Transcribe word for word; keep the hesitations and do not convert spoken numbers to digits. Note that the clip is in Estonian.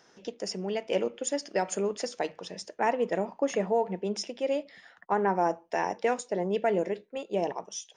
Tekitas see muljet elutusest või absoluutsest vaikusest. Värvide rohkus ja hoogne pintslikiri annavad teostele nii palju rütmi ja elavust.